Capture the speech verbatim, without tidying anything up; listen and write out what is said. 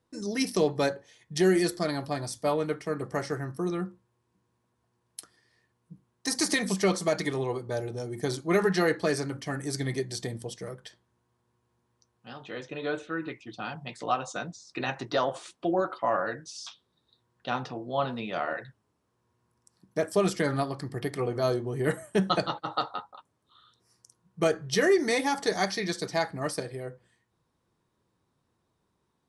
lethal, but Jerry is planning on playing a spell end of turn to pressure him further. This Disdainful Stroke's about to get a little bit better, though, because whatever Jerry plays end of turn is going to get Disdainful Stroked. Well, Jerry's going to go for Dig Through Time. Makes a lot of sense. He's going to have to delve four cards down to one in the yard. That Flooded Strand not looking particularly valuable here. But Jerry may have to actually just attack Narset here.